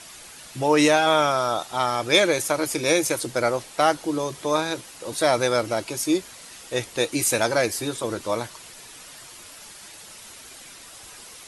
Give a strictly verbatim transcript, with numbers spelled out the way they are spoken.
Voy a, a ver esa resiliencia, superar obstáculos, todas, o sea, de verdad que sí, este, y ser agradecido sobre todas las